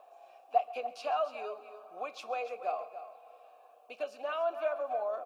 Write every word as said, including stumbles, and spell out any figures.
that can tell you which way to go. Because now and forevermore,